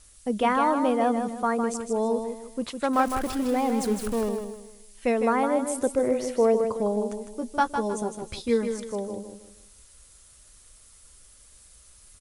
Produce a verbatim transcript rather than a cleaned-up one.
A gown made of the finest wool, which from our pretty lambs was pulled, fair lined slippers for the cold, with buckles of the purest gold.